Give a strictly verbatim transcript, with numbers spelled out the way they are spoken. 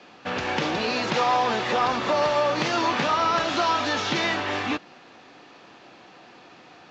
He's gonna come for you.